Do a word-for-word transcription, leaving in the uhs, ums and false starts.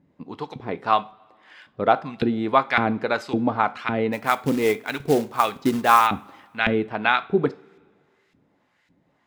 อุทกภัยครับรัฐมนตรีว่าการกระทรวงมหาดไทยนะครับพลเอกอนุพงษ์เผ่าจินดาในฐานะผู้